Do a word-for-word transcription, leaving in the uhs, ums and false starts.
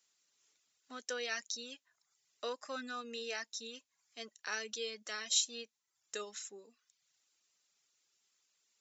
motoyaki, okonomiyaki, and agedashi dofu.